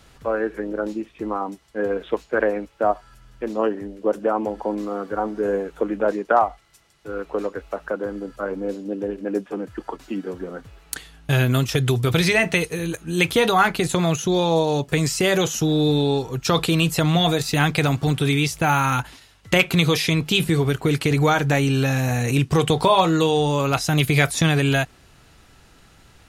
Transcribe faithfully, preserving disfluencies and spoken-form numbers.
paese in grandissima eh, sofferenza, e noi guardiamo con grande solidarietà eh, quello che sta accadendo in, nelle, nelle zone più colpite, ovviamente. Eh, non c'è dubbio. Presidente, eh, le chiedo anche insomma un suo pensiero su ciò che inizia a muoversi anche da un punto di vista tecnico-scientifico per quel che riguarda il, il protocollo, la sanificazione del